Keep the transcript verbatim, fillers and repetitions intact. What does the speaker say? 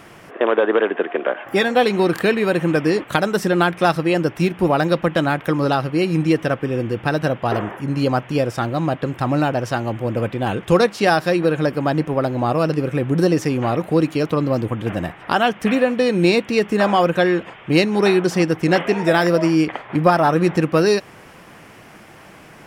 எமது அதிபர் எடுத்திருக்கின்றார். ஏனென்றால் இங்கு ஒரு கேள்வி வருகின்றது. கடந்த சில நாட்களாகவே அந்த தீர்ப்பு வழங்கப்பட்ட நாட்கள் முதலாகவே இந்திய தரப்பிலிருந்து பல தரப்பாலும் இந்திய மத்திய அரசாங்கம் மற்றும் தமிழ்நாடு அரசாங்கம் போன்றவற்றினால் தொடர்ச்சியாக இவர்களுக்கு மன்னிப்பு வழங்குமாறோ அல்லது இவர்களை விடுதலை செய்யுமாறோ கோரிக்கைகள் தொடர்ந்து வந்து கொண்டிருந்தன. ஆனால் திடீரென்று நேற்றைய தினம் அவர்கள் மேன்முறையீடு செய்த தினத்தில் ஜனாதிபதி இவ்வாறு அறிவித்திருப்பது